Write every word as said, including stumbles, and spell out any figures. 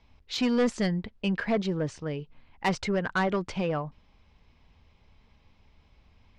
She listened incredulously as to an idle tale.